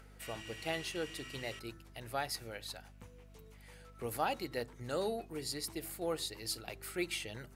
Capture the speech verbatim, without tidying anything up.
from potential to kinetic and vice versa. Provided that no resistive forces like friction